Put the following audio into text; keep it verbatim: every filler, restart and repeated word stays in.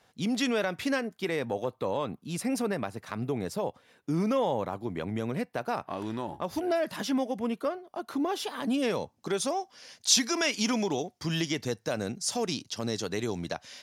임진왜란 피난길에 먹었던 이 생선의 맛에 감동해서 은어라고 명명을 했다가 아, 은어. 아, 훗날 다시 먹어보니까 아, 그 맛이 아니에요. 그래서 지금의 이름으로 불리게 됐다는 설이 전해져 내려옵니다.